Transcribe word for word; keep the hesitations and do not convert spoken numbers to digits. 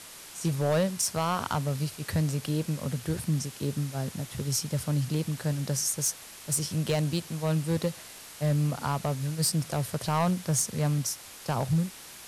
sie wollen zwar, aber wie viel können sie geben oder dürfen sie geben, weil natürlich sie davon nicht leben können und das ist das, was ich ihnen gern bieten wollen würde. Ähm, aber wir müssen darauf vertrauen, dass wir haben uns da auch mündlich